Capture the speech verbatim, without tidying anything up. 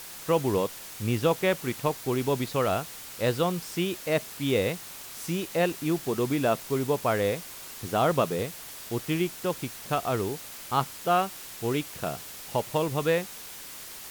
ক্ষেত্ৰবোৰত নিজকে পৃথক কৰিব বিচৰা এজন চি.এফ.পি.য়ে চি এল ইউ পদবী লাভ কৰিব পাৰে, যাৰ বাবে অতিৰিক্ত শিক্ষা আৰু আঠটা পৰীক্ষা সফলভাৱে